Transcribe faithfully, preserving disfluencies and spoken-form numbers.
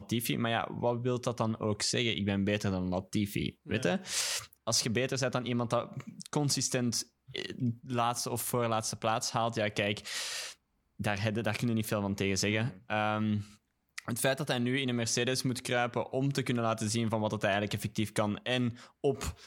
Latifi. Maar ja, wat wil dat dan ook zeggen? Ik ben beter dan Latifi, weet je? Ja. Als je beter bent dan iemand dat consistent de laatste of voorlaatste plaats haalt, ja, kijk, daar, heb je, daar kun je niet veel van tegen zeggen. Um, Het feit dat hij nu in een Mercedes moet kruipen om te kunnen laten zien van wat het eigenlijk effectief kan en op